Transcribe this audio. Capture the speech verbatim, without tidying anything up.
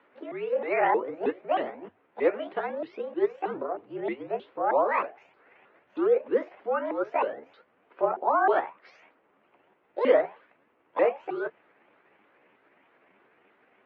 Every time you see this symbol, you use this for all x. So this formula says, for all x, if x is